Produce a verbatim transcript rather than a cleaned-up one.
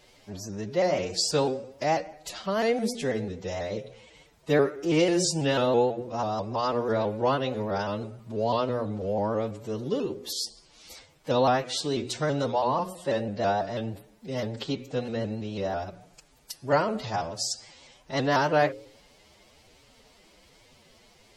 of the day. So at times during the day, there is no uh, monorail running around one or more of the loops. They'll actually turn them off and uh, and and keep them in the uh, roundhouse. And at a